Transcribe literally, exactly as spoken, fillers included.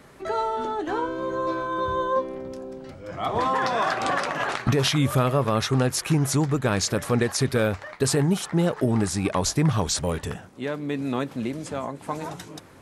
Der Skifahrer war schon als Kind so begeistert von der Zither, dass er nicht mehr ohne sie aus dem Haus wollte. Ich habe mit dem neunten Lebensjahr angefangen.